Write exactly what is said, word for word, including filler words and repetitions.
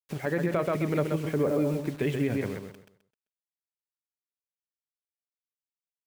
الحاجات دي تعرف تجيب منها فلوس حلوه قوي وممكن تعيش بيها كمان.